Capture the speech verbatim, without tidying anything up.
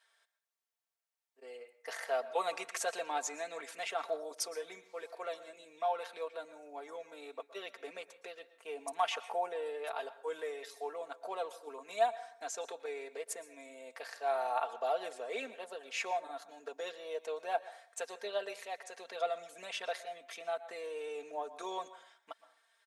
וככה בוא נגיד קצת למאזיננו לפני שאנחנו צוללים פה לכל העניינים, מה הולך להיות לנו היום בפרק, באמת פרק ממש הכל על הפועל חולון, הכל על חולוניה, נעשה אותו בעצם ככה ארבעה רבעים, רבע ראשון אנחנו נדבר, אתה יודע, קצת יותר עליך, קצת יותר על המבנה שלכם מבחינת מועדון,